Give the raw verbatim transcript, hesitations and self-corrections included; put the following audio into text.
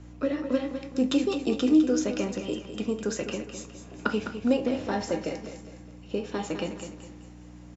Wait, wait, wait. You give me, you give me two seconds, okay? Give me two seconds. Okay, make that five seconds. Okay, five seconds.